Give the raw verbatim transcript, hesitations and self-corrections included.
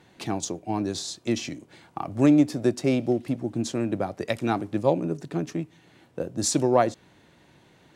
Council on this issue, uh, bringing to the table people concerned about the economic development of the country, the, the civil rights.